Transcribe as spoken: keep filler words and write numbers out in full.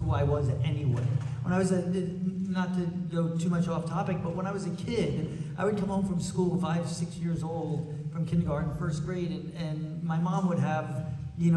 who I was anyway. When I was a, not to go too much off topic, but when I was a kid, I would come home from school, five, six years old, from kindergarten, first grade, and, and my mom would have